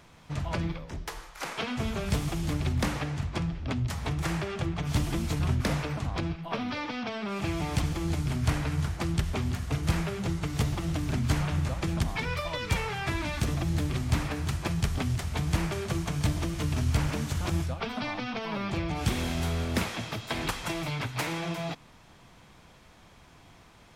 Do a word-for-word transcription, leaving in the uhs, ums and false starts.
Audio.